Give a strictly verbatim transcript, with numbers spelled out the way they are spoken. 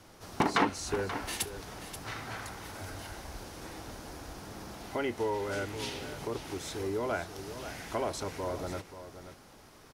since uh, honipoo korpus ei ole kalasaba, aga nad